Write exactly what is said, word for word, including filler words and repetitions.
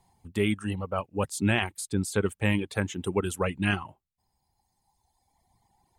daydream about what's next instead of paying attention to what is right now.